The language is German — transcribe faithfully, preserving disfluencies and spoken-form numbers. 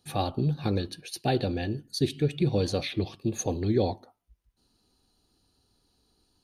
Faden hangelt Spider-Man sich durch die Häuserschluchten von New York.